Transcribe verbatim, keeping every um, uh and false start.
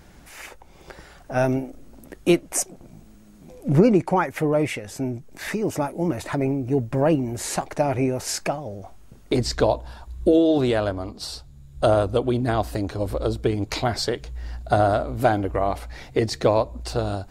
Um, it's really quite ferocious and feels like almost having your brain sucked out of your skull. It's got all the elements uh, that we now think of as being classic uh, Van de Graaff. It's got uh,